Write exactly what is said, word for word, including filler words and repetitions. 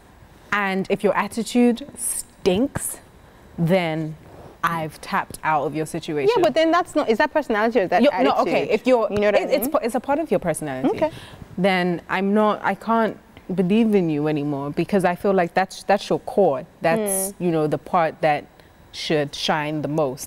And if your attitude stinks, then I've tapped out of your situation. Yeah, but then that's not, is that personality or is that you're, attitude? No, okay, if you're, you know what it, I mean? it's, it's a part of your personality. Okay. Then I'm not, I can't believe in you anymore because I feel like that's, that's your core. That's, mm. you know, the part that should shine the most.